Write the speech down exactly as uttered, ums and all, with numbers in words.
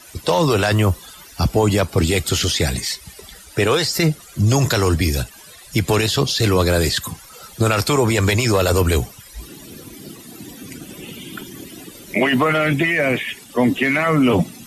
todo el año apoya proyectos sociales, pero este nunca lo olvida y por eso se lo agradezco. Don Arturo, bienvenido a la W. Muy buenos días, ¿con quién hablo?